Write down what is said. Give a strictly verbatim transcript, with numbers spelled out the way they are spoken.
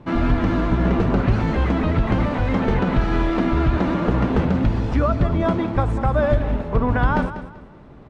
Yo tenía mi cascabel con unas